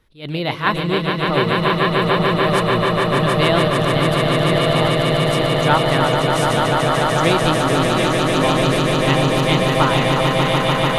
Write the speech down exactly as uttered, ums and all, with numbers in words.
He had made a half movement forward. When his veil was then dropped down, draping the fire.